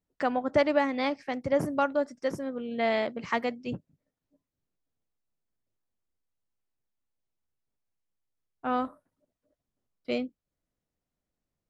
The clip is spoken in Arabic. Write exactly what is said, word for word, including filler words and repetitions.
كمغتربة هناك، فانت لازم برضو تلتزمي بال- بالحاجات دي. اه. فين؟